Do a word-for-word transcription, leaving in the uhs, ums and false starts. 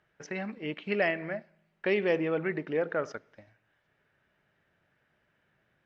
ऐसे ही हम एक ही लाइन में कई वेरिएबल भी डिक्लेयर कर सकते हैं।